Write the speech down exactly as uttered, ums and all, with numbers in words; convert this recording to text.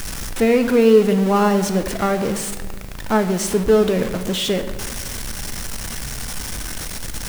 Very grave and wise looked Argus, Argus the builder of the ship.